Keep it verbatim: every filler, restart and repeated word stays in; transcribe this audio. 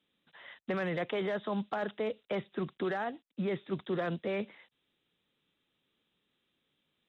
De manera que ellas son parte estructural y estructurante